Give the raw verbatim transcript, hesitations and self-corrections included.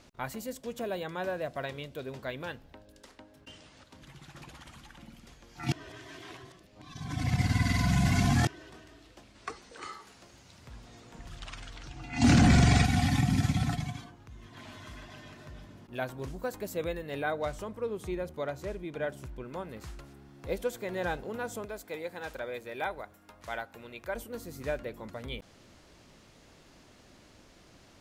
Así se escucha la llamada de apareamiento de un caimán. Las burbujas que se ven en el agua son producidas por hacer vibrar sus pulmones. Estos generan unas ondas que viajan a través del agua para comunicar su necesidad de compañía.